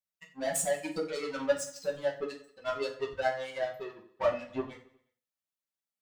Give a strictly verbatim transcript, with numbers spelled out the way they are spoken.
maths आएगी तो क्या ये नंबर सिस्टम या फिर इतना भी अलजेब्रा है या फिर पॉलीजोमेट्री